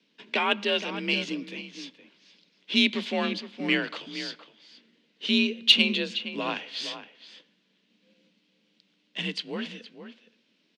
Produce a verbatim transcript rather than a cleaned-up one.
God does amazing things. He performs miracles. He changes lives. And it's worth it.